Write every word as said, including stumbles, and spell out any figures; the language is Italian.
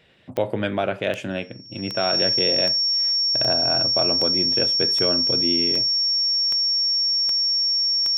un po' come Marrakesh nel- in Italia che eh, parla un po' di introspezione, un po' di